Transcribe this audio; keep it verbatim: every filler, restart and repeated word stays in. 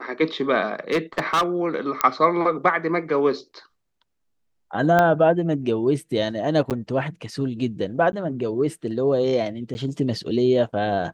ما حكيتش بقى ايه التحول اللي حصل لك بعد ما اتجوزت؟ انا بعد ما اتجوزت يعني انا كنت واحد كسول جدا. بعد ما اتجوزت اللي هو ايه يعني انت شلت مسؤولية،